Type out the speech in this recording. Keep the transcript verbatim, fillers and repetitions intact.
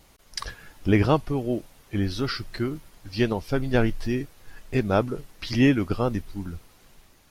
Les grimpereaux et les hochequeues viennent en familiarité aimable piller le grain des poules.